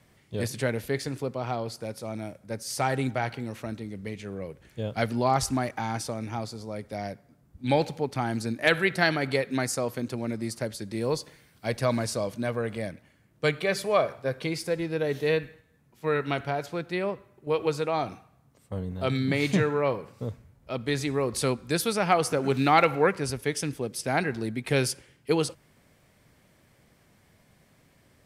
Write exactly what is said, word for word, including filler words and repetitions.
Yeah. Is to try to fix and flip a house that's on a that's siding, backing, or fronting a major road. Yeah. I've lost my ass on houses like that multiple times, and every time I get myself into one of these types of deals, I tell myself, never again. But guess what? The case study that I did for my pad split deal, what was it on? A major road, a busy road. So this was a house that would not have worked as a fix and flip standardly because it was